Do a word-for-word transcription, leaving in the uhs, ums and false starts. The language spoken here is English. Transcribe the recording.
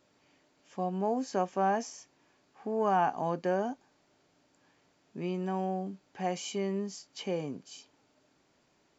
for most of us who are older we know passions change